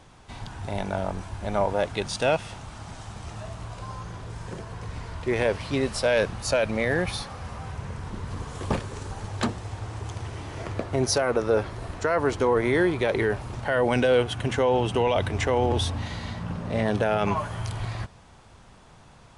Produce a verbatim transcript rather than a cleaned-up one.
and um, and all that good stuff. Do have heated side side mirrors. Inside of the driver's door here, you got your power windows controls, door lock controls, and um,